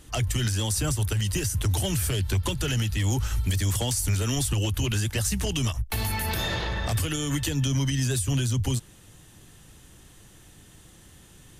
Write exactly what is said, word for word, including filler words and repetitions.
Actuels et anciens sont invités à cette grande fête. Quant à la météo, Météo France nous annonce le retour des éclaircies pour demain. Après le week-end de mobilisation des opposants